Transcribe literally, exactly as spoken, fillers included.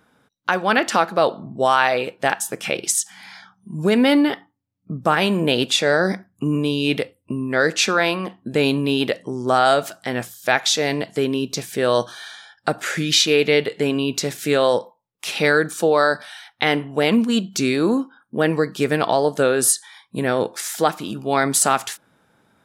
I want to talk about why that's the case. Women by nature need nurturing. They need love and affection. They need to feel appreciated. They need to feel cared for. And when we do, when we're given all of those, you know, fluffy, warm, soft